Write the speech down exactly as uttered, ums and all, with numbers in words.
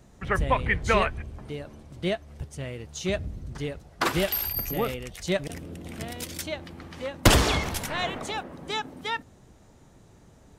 Are fucking done. Dip, dip, potato chip, dip, dip, potato what? chip, potato chip, dip, potato chip, dip, dip.